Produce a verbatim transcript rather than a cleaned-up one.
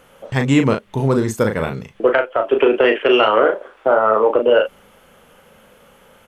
හැඟීම කොහොමද විස්තර කරන්නේ? ගොඩක් සතුටුයි ඉතින් ඉස්සෙල්ලාම මොකද